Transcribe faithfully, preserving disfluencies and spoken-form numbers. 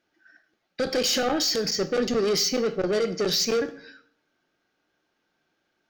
Tot això sense perjudici de poder exercir